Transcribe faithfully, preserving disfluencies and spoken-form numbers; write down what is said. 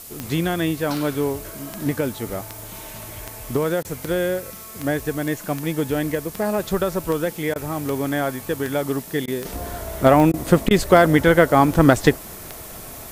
जीना नहीं चाहूँगा जो निकल चुका। दो हज़ार सत्रह में जब मैंने इस कंपनी को ज्वाइन किया तो पहला छोटा सा प्रोजेक्ट लिया था हम लोगों ने आदित्य बिरला ग्रुप के लिए। अराउंड फिफ्टी स्क्वायर मीटर का काम था मैस्टिक